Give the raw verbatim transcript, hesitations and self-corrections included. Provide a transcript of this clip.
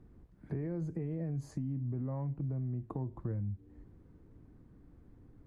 Layers A and C belong to the Micoquien.